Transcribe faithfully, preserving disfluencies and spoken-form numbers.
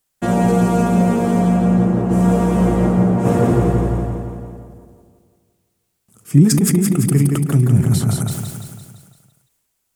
Φίλες και φίλοι του Βικρίτου, καλημέρα σας.